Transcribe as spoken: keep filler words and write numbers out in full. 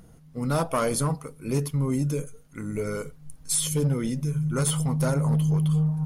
On a par exemple l'ethmoïde, le sphénoïde, l'os frontal entre autres.